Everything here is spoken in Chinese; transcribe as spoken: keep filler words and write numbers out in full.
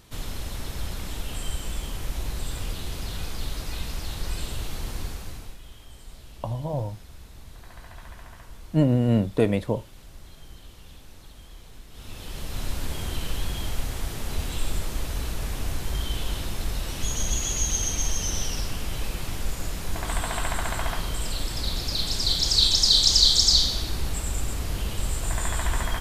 哦，嗯嗯嗯，对，没错。